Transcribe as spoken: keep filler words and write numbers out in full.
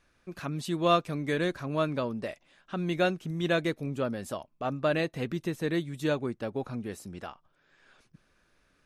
감시와 경계를 강화한 가운데 한미 간 긴밀하게 공조하면서 만반의 대비태세를 유지하고 있다고 강조했습니다.